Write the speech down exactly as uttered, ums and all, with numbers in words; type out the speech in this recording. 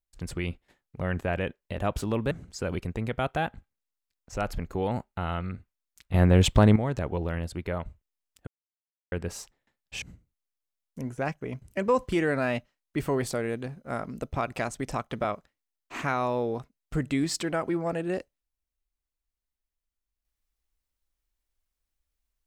since we learned that it, it helps a little bit so that we can think about that. So that's been cool. Um, and there's plenty more that we'll learn as we go. Or this. Exactly. And both Peter and I, before we started um, the podcast, we talked about how produced or not we wanted it.